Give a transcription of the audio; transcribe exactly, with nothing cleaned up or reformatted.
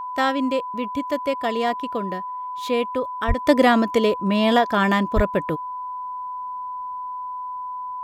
ഭർത്താവിന്റെ വിഡ്ഢിത്തത്തെ കളിയാക്കിക്കൊണ്ട് ഷേട്ടു അടുത്ത ഗ്രാമത്തിലെ മേള കാണാൻ പുറപ്പെട്ടു.